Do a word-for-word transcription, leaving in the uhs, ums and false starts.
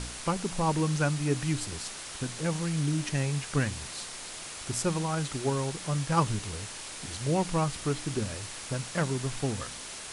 by the problems and the abuses that every new change brings. The civilized world undoubtedly is more prosperous today than ever before.